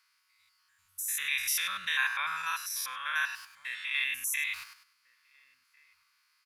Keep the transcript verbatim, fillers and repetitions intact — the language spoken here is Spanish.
Selección de las bandas sonoras del D L C.